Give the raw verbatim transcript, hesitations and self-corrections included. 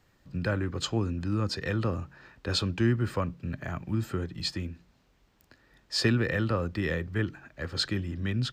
Der løber tråden videre til alteret, der som døbefonten er udført i sten. Selve alteret det er et væld af forskellige mennesker,